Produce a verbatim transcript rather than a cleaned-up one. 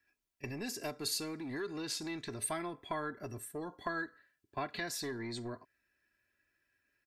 And in this episode, you're listening to the final part of the four-part podcast series where